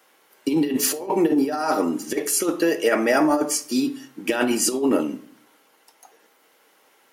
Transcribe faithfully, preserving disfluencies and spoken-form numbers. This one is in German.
In den folgenden Jahren wechselte er mehrmals die Garnisonen.